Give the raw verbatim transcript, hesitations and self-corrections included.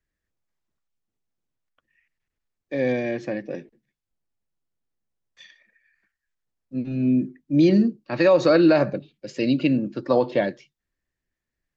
آه ثانية طيب. م- مين على فكرة هو سؤال لهبل بس يعني يمكن تتلخبط فيه عادي.